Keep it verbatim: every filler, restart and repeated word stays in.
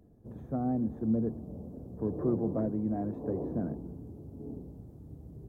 Sign and submit it for approval by the United States Senate.